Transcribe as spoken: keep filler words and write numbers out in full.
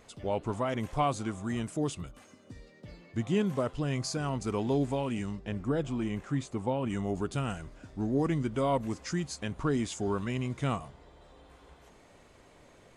while providing positive reinforcement. Begin by playing sounds at a low volume and gradually increase the volume over time, rewarding the dog with treats and praise for remaining calm.